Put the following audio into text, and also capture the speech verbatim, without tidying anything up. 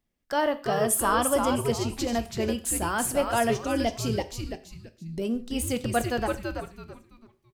ಸರ್ಕಾರಕ್ಕ ಸಾರ್ವಜನಿಕ ಶಿಕ್ಷಣ ಕಡೆಗ್ ಸಾಸಿವೆ ಕಾಳಷ್ಟು ಲಕ್ಷ ಇಲ್ಲ. ಬೆಂಕಿ ಸಿಟ್ಟು ಬರ್ತದ.